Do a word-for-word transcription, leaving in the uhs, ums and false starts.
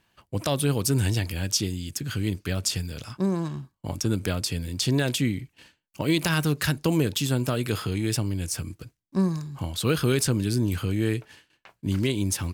我到最后我真的很想给他建议，这个合约你不要签了啦，嗯，哦，真的不要签了，你签下去，哦，因为大家都看都没有计算到一个合约上面的成本，嗯，哦，所谓合约成本就是你合约里面隐藏